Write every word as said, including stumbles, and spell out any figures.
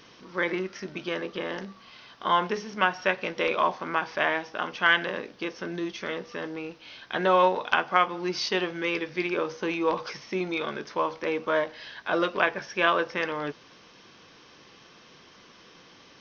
ready to begin again. Um, this is my second day off of my fast. I'm trying to get some nutrients in me. I know I probably should have made a video so you all could see me on the twelfth day, but I look like a skeleton or a